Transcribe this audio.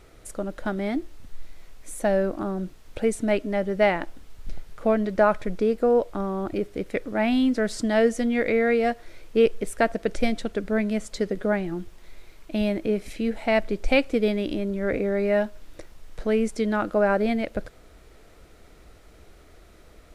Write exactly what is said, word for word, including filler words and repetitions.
It's going to come in. So um, please make note of that. According to Doctor Deagle, uh, if, if it rains or snows in your area, it, it's got the potential to bring us to the ground. And if you have detected any in your area, please do not go out in it. Because